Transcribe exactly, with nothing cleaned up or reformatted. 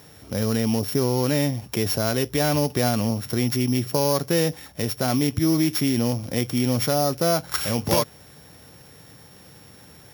È un'emozione che sale piano piano, stringimi forte e stammi più vicino, e chi non salta è un po'...